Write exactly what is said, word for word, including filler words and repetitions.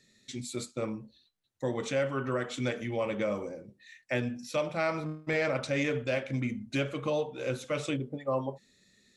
system for whichever direction that you want to go in. And sometimes, man, I tell you, that can be difficult, especially depending on what